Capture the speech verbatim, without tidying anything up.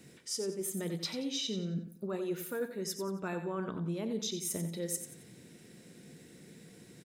So this meditation where you focus one by one on the energy centers